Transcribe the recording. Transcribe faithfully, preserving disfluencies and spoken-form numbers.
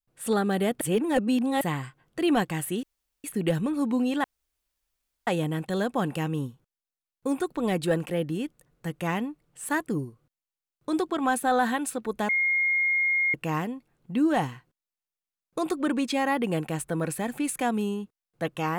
Selamat datang ngabingasa. Terima kasih sudah menghubungi layanan telepon kami. Untuk pengajuan kredit, tekan satu. Untuk permasalahan seputar, tekan dua. Untuk berbicara dengan customer service kami, tekan